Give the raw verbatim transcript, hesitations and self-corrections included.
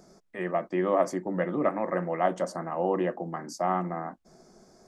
eh, batidos así con verduras, ¿no? Remolacha, zanahoria, con manzana,